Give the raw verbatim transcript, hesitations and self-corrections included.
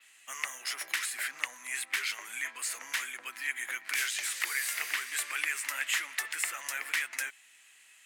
Она уже в курсе, финал неизбежен. Либо со мной, либо двигай как прежде. Спорить с тобой бесполезно о чем-то, ты самая вредная.